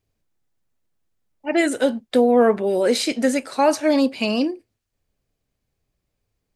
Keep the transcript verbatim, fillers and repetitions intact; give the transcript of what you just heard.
That is adorable. Is she, does it cause her any pain?